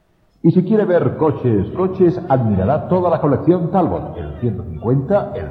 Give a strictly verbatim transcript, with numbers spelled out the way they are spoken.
Y si quiere ver coches, coches, admirará toda la colección Talbot, el ciento cincuenta, el